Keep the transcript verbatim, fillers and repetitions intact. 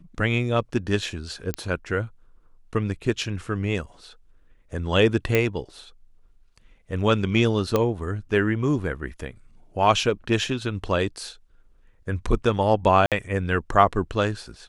bringing up the dishes, et cetera, from the kitchen for meals, and lay the tables. And when the meal is over, they remove everything, wash up dishes and plates, and put them all by in their proper places.